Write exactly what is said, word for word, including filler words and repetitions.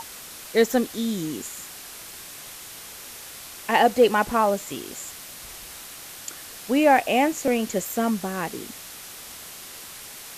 There's some ease. I update my policies. We are answering to somebody.